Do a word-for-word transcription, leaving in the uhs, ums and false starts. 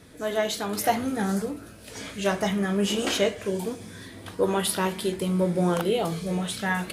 Nós já estamos terminando, já terminamos de encher tudo. Vou mostrar aqui, tem bombom ali, ó. Vou mostrar